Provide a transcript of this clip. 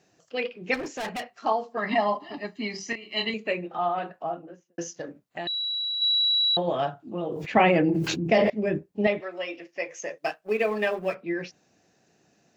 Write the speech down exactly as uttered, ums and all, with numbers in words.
Give us a call for help if you see anything odd on the system. And we'll, uh, we'll try and get with Neighborly to fix it, but we don't know what you're